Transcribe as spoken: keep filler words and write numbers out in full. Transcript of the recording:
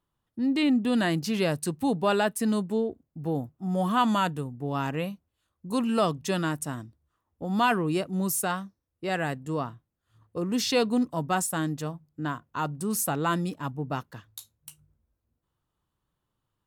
Ndị ndu Naịjirịa tupu Bola Tinubu bụ Muhammadu Buhari, Goodluck Jonathan, Umaru Musa Yar'Adua, Olusegun Obasanjo na Abdulsalami Abubakar.